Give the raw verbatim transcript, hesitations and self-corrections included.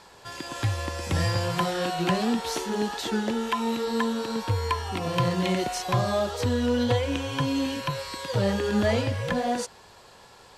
Never glimpse the truth when it's far too late, when they pass